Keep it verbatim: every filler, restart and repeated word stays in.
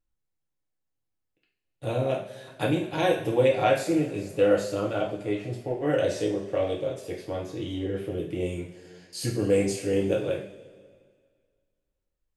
Uh, I mean, I the way I've seen it is there are some applications for it. I say we're probably about six months, a year from it being super mainstream that like